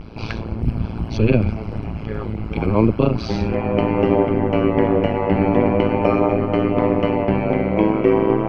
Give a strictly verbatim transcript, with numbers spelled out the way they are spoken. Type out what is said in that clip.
So yeah, get on the bus.